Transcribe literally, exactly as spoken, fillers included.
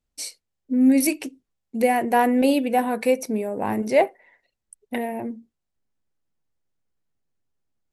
Müzik de- denmeyi bile hak etmiyor bence. Ee,